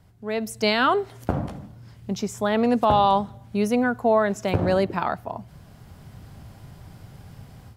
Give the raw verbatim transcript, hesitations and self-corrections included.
Ribs down, and she's slamming the ball, using her core and staying really powerful.